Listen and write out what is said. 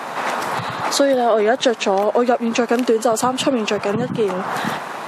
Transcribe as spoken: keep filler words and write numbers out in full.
所以咧，我而家着咗，我入面着緊短袖衫，出面着緊一件